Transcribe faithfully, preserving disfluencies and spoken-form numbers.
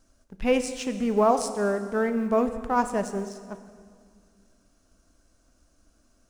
The paste should be well stirred during both processes of